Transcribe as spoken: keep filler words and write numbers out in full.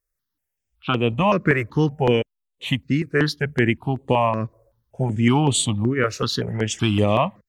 Și de-a doua pericopă citită este pericopa cuviosului, așa se numește ea,